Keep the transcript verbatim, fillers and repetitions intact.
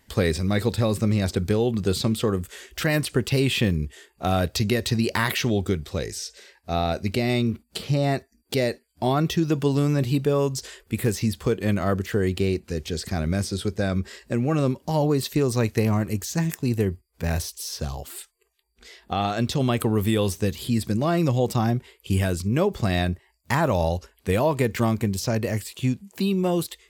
place. And Michael tells them he has to build the, some sort of transportation uh, to get to the actual good place. Uh, the gang can't get onto the balloon that he builds because he's put an arbitrary gate that just kind of messes with them. And one of them always feels like they aren't exactly their best self. Uh, until Michael reveals that he's been lying the whole time. He has no plan at all. They all get drunk and decide to execute the most